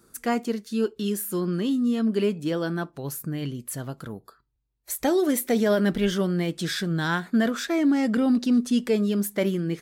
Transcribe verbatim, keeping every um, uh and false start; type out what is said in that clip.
скатертью и с унынием глядела на постные лица вокруг. В столовой стояла напряженная тишина, нарушаемая громким тиканьем старинных